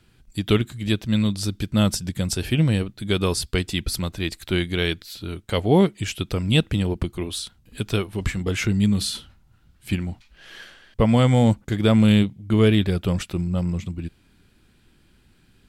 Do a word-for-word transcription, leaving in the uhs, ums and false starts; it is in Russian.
И только где-то минут за пятнадцать до конца фильма я догадался пойти и посмотреть, кто играет кого, и что там нет Пенелопы Круз. Это, в общем, большой минус фильму. По-моему, когда мы говорили о том, что нам нужно будет